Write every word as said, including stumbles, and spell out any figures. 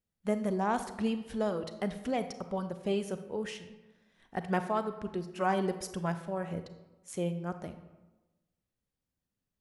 Then the last gleam flowed and fled upon the face of ocean, and my father put his dry lips to my forehead, saying nothing.